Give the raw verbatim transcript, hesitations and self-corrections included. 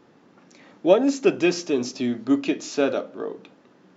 what is the distance to Bukit Sedap Road